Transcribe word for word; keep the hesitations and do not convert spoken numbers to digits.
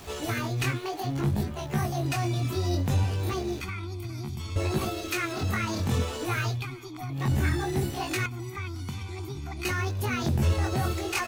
หลายครั้งไม่ได้ทำผิดแต่ก็ยังโดนอยู่ดีไม่มีทางให้หนีมันไม่มีทางให้ไปหลายครั้งที่โดนคำถามว่ามึงแค่นั้นทำไมมันยิ่งกว่าน้อยใจตกลงคือเรา